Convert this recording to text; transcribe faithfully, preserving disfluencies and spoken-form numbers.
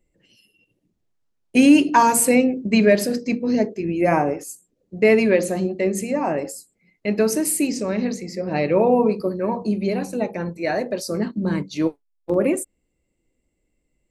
y hacen diversos tipos de actividades de diversas intensidades. Entonces, sí, son ejercicios aeróbicos, ¿no? Y vieras la cantidad de personas mayores